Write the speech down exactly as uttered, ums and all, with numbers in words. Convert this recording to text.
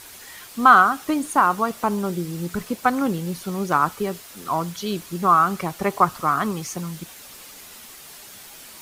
Ma pensavo ai pannolini, perché i pannolini sono usati a oggi fino anche a tre quattro anni se non di